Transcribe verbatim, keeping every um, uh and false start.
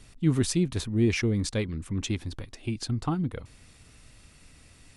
You've received a reassuring statement from Chief Inspector Heat some time ago.